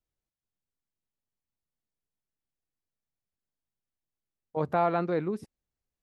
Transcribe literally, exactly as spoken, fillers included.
¿O estás hablando de Lucy?